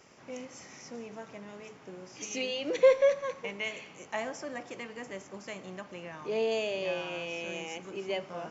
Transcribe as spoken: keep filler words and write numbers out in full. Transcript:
yes, so Eva cannot wait to swim. And then I also like it there because there's also an indoor playground. Yeah, yeah, yeah, yeah, yeah, so it's good for her.